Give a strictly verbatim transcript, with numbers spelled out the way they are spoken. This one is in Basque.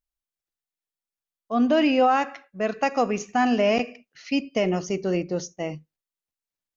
Ondorioak bertako biztanleek fite nozitu dituzte.